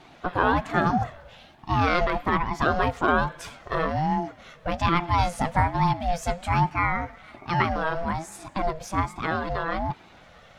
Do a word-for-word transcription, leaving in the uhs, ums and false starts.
Okay, come. And I thought it was all my fault. Um, my dad was a verbally abusive drinker, and my mom was an obsessed Al-Anon.